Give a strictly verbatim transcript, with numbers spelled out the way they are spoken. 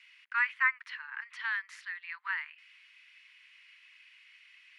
Guy thanked her and turned slowly away.